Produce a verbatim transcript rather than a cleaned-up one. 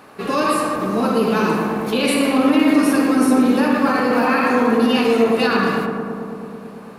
Toți, în mod egal, este momentul să consolidăm cu adevărat România europeană.